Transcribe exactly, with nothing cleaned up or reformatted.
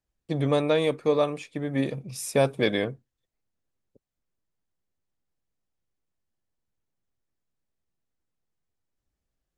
Bir dümenden yapıyorlarmış gibi bir hissiyat veriyor.